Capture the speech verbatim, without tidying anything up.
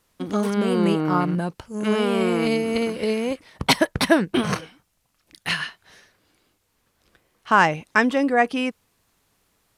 both mainly on the plane. Hi, I'm Jen Gurecki.